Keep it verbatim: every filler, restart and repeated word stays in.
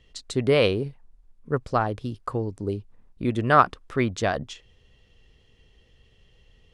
"Today," replied he coldly, "you do not prejudge."